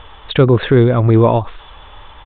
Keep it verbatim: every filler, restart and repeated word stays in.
struggle through, and we were off.